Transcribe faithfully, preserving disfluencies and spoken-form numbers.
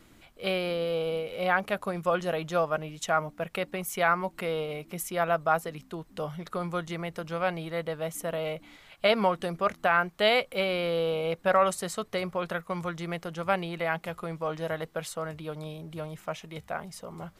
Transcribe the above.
e, e anche a coinvolgere i giovani, diciamo, perché pensiamo che, che sia la base di tutto. Il coinvolgimento giovanile deve essere è molto importante, e però allo stesso tempo, oltre al coinvolgimento giovanile, anche a coinvolgere le persone di ogni, di ogni fascia di età, insomma.